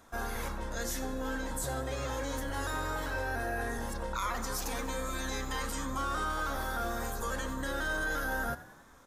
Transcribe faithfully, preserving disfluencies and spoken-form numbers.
But you wanna tell me all these lies. I just came to really make you mine for the night.